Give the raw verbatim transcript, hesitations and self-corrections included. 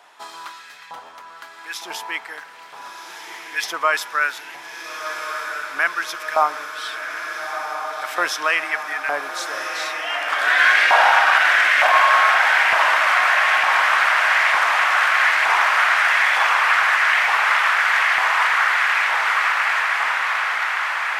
Mister Speaker, Mister Vice President, members of Congress, the First Lady of the United States.